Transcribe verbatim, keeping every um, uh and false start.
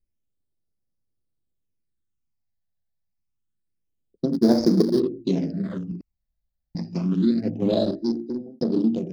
انت نفسك بتقول يعني هتعمليها بطريقه ايه انت باللي انت